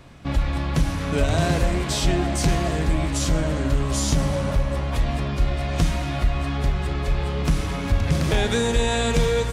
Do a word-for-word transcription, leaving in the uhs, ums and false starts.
that ancient and eternal song. Heaven and earth